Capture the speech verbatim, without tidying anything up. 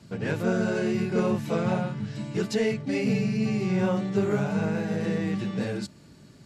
Whenever you go far, you'll take me on the ride, and there's